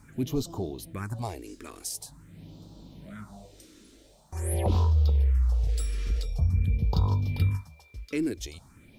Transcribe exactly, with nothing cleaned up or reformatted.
which was caused by the mining blast. Energy